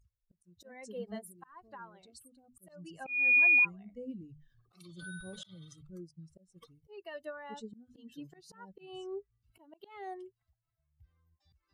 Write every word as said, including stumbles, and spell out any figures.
Dora gave us five dollars, so we owe her one dollar. Daily, and is a compulsion as opposed to necessity. There you go, Dora. Thank you for shopping. Come again.